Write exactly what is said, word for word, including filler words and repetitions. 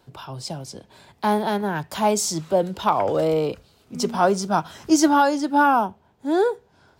咆哮着，安安啊开始奔跑，诶，一直跑一直跑一直跑一直跑，嗯，